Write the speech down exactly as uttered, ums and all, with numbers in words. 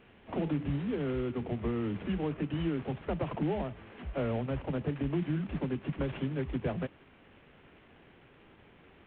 cours de billes, euh, donc on peut suivre ces billes sur tout un parcours. Euh, on a ce qu'on appelle des modules, qui sont des petites machines qui permettent